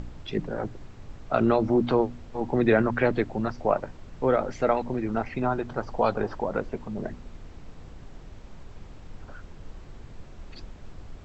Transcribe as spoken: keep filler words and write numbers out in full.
eccetera, hanno avuto, come dire, hanno creato ecco, una squadra. Ora sarà come dire, una finale tra squadra e squadra, secondo me.